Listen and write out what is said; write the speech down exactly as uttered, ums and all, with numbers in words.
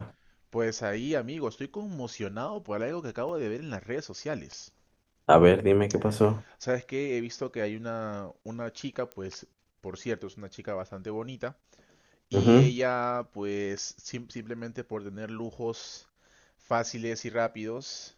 Pues ahí, amigo, estoy conmocionado por algo que acabo de ver en las redes sociales. A ver, dime qué pasó. ¿Sabes qué? He visto que hay una, una chica, pues, por cierto, es una chica bastante bonita, y Ujú. ella, pues, sim- simplemente por tener lujos fáciles y rápidos,